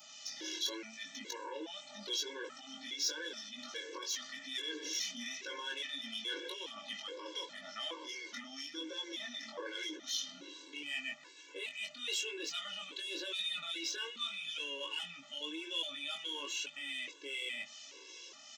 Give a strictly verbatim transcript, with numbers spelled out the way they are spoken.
Son el tipo robot, entonces uno lo puede utilizar en el espacio que tienen de esta manera eliminar todo tipo de patógenos, ¿no? Incluido también el coronavirus. Bien, eh, esto es un desarrollo que ustedes han venido realizando y lo han podido, digamos, eh, este,